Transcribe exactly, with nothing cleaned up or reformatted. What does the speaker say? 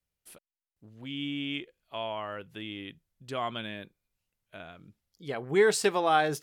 we are the dominant. Um, yeah, we're civilized